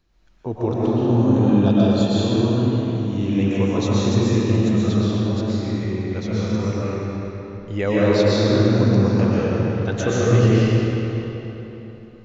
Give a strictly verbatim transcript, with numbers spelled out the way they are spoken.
oportuno la transición y la información que se tiene en las personas que las personas y ahora se puede encontrar tan solo en México.